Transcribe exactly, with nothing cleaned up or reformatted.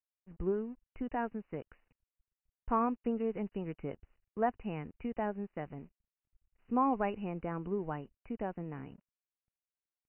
Blue, two thousand six. Palm, Fingers and Fingertips, Left Hand, two thousand seven. Small Right Hand Down Blue White, two thousand nine.